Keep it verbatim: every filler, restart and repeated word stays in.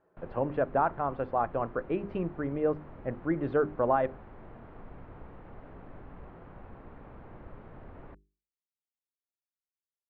That's homechef.com slash locked on for eighteen free meals and free dessert for life.